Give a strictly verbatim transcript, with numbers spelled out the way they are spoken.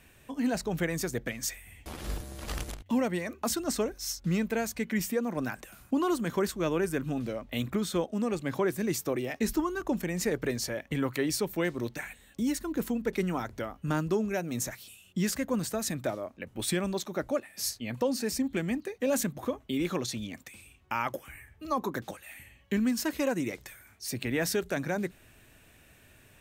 en las conferencias de prensa. Ahora bien, hace unas horas, mientras que Cristiano Ronaldo, uno de los mejores jugadores del mundo e incluso uno de los mejores de la historia, estuvo en una conferencia de prensa y lo que hizo fue brutal. Y es que aunque fue un pequeño acto, mandó un gran mensaje. Y es que cuando estaba sentado, le pusieron dos Coca-Colas. Y entonces simplemente él las empujó y dijo lo siguiente: agua, no Coca-Cola. El mensaje era directo. Si quería ser tan grande